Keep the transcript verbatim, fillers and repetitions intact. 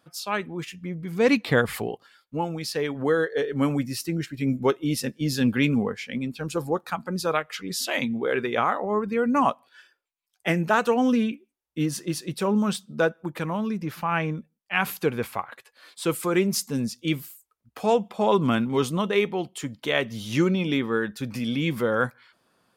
outside, we should be, be very careful when we say where, uh, when we distinguish between what is and isn't greenwashing in terms of what companies are actually saying, where they are or they're not. And that only is, is it's almost that we can only define after the fact. So for instance, if Paul Polman was not able to get Unilever to deliver